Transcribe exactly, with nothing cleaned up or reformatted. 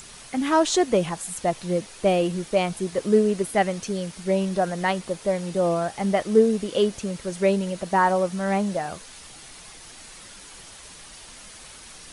And how should they have suspected it, they who fancied that Louis the Seventeenth reigned on the ninth of Thermidor, and that Louis the Eighteenth was reigning at the battle of Marengo?